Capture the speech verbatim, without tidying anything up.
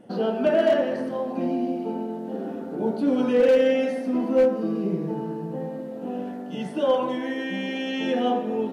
Jamais sans rire pour tous les souvenirs qui s'ennuient à mourir.